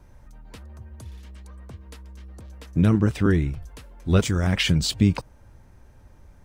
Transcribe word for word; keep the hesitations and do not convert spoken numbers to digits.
Number three. Let your actions speak.